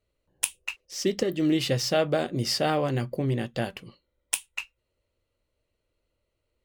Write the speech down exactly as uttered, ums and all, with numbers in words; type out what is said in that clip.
Sita jumlisha saba ni sawa na kumi na tatu.